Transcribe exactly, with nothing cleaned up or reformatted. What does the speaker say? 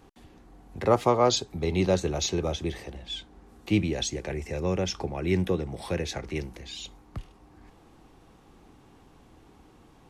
Ráfagas venidas de las selvas vírgenes, tibias y acariciadoras como aliento de mujeres ardientes.